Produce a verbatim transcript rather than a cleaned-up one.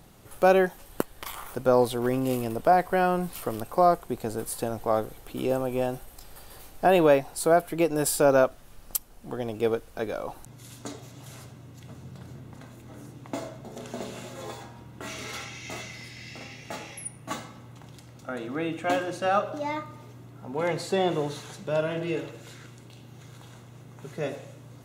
better. The bells are ringing in the background from the clock because it's ten o'clock p m again. Anyway, so after getting this set up, we're going to give it a go. Alright, you ready to try this out? Yeah. I'm wearing sandals. It's a bad idea. Okay.